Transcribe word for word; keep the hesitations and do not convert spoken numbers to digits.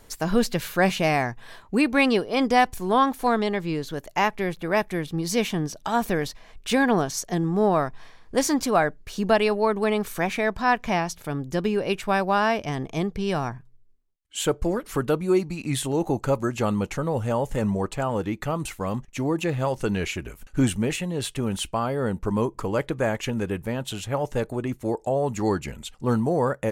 the host of Fresh Air. We bring you in-depth, long-form interviews with actors, directors, musicians, authors, journalists, and more. Listen to our Peabody Award-winning Fresh Air podcast from W H Y Y and N P R. Support for W A B E's local coverage on maternal health and mortality comes from Georgia Health Initiative, whose mission is to inspire and promote collective action that advances health equity for all Georgians. Learn more at